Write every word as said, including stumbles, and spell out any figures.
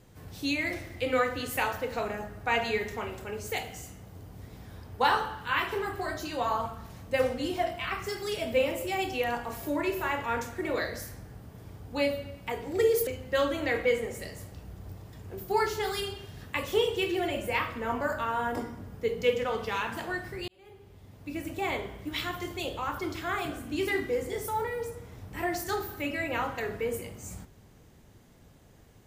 here in Northeast South Dakota by the year twenty twenty-six? Well, I can report to you all that we have actively advanced the idea of forty-five entrepreneurs with at least building their businesses. Unfortunately, I can't give you an exact number on the digital jobs that were created because, again, you have to think, oftentimes these are business owners that are still figuring out their business.